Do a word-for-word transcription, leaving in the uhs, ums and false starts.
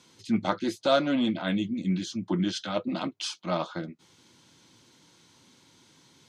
ist in Pakistan und in einigen indischen Bundesstaaten Amtssprache.